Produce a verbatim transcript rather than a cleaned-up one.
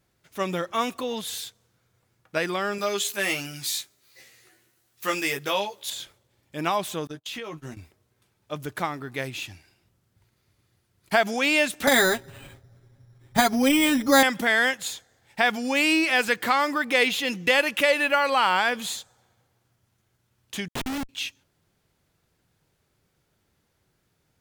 From their uncles, they learned those things. From the adults and also the children of the congregation. Have we as parents, have we as grandparents, have we as a congregation dedicated our lives to teach